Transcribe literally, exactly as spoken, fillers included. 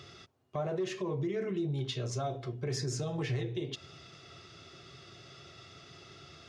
Para descobrir o limite exato, precisamos repetir